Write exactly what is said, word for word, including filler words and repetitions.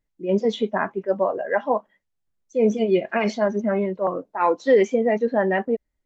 连着去打 pickleball 了，然后渐渐也爱上这项运动，导致现在就算男朋友